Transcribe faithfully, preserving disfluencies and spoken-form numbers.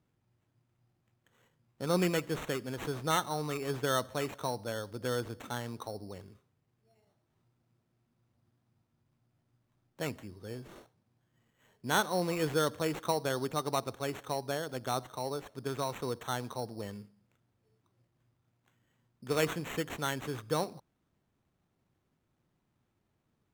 And let me make this statement. It says, not only is there a place called there, but there is a time called when. Thank you, Liz. Not only is there a place called there, we talk about the place called there, that God's called us, but there's also a time called when. Galatians six nine says, don't